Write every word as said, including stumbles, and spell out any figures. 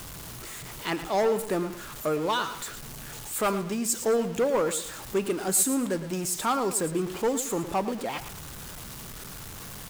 and all of them are locked. From these old doors, we can assume that these tunnels have been closed from public access.